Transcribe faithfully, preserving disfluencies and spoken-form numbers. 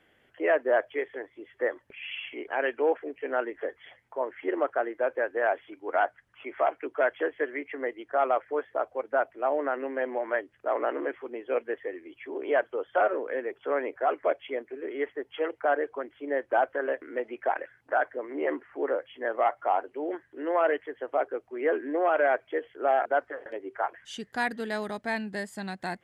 Cheia de acces în sistem și are două funcționalități. Confirmă calitatea de asigurat și faptul că acel serviciu medical a fost acordat la un anume moment, la un anume furnizor de serviciu, iar dosarul electronic al pacientului este cel care conține datele medicale. Dacă mie îmi fură cineva cardul, nu are ce să facă cu el, nu are acces la datele medicale. Și cardul european de sănătate?